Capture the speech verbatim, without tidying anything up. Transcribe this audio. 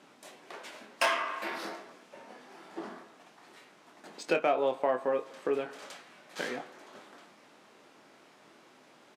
Step out a little far for, further. There you go.